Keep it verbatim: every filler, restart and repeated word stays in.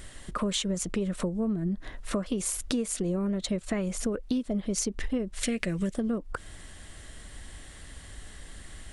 Of course, she was a beautiful woman, for he scarcely honoured her face or even her superb figure with a look.